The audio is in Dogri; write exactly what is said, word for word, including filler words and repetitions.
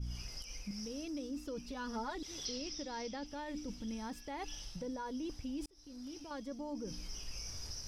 में नेईं सोचेआ हा जे एह् कराए दा घर तुप्पने आस्तै दलाली फीस किन्नी वाजब होग।